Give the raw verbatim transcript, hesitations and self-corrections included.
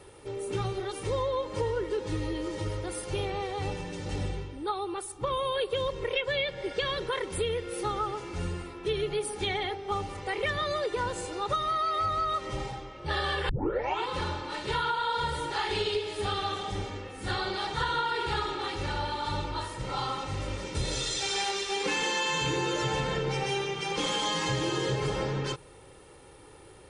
Знал разлуку, любил в тоске, но Москвою привык я гордиться, и везде повторял я слова.